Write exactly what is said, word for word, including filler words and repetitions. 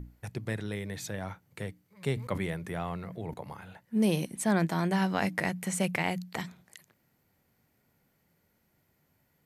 tehty Berliinissä ja ke- keikkavientiä on ulkomaille. Niin, sanotaan tähän vaikka, että sekä että.